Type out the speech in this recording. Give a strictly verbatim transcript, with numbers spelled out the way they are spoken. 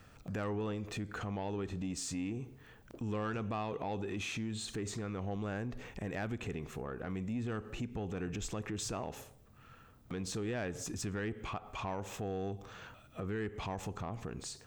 that are willing to come all the way to D C, learn about all the issues facing on the homeland, and advocating for it. I mean, these are people that are just like yourself. And so, yeah, it's it's a very po- powerful, a very powerful conference.